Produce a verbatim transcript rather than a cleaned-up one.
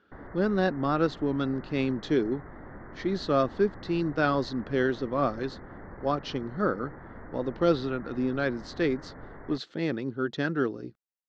When that modest woman came to, she saw fifteen thousand pairs of eyes watching her while the President of the United States was fanning her tenderly.